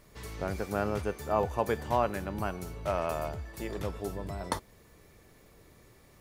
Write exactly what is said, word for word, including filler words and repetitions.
หลังจากนั้นเราจะเอาเข้าไปทอดในน้ำมันที่อุณหภูมิประมาณ